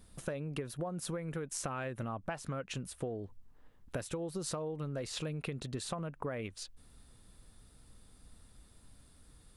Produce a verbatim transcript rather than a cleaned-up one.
thing gives one swing to its scythe and our best merchants fall. Their stores are sold and they slink into dishonoured graves.